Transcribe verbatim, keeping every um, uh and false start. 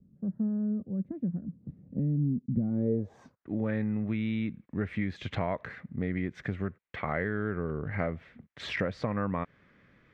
for her or treasure her. And guys, when we refuse to talk, maybe it's because we're tired or have stress on our mind.